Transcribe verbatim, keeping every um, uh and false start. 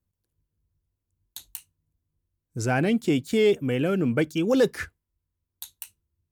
Zanen keke mai launin baƙi wuluk.